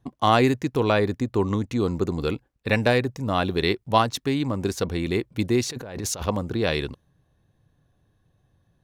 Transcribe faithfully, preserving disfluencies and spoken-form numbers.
ആയിരത്തി തൊള്ളായിരത്തി തൊണ്ണൂറ്റിയൊമ്പത് മുതൽ രണ്ടായിരത്തിനാല് വരെ വാജ്പേയി മന്ത്രിസഭയിലെ വിദേശകാര്യ സഹമന്ത്രിയായിരുന്നു.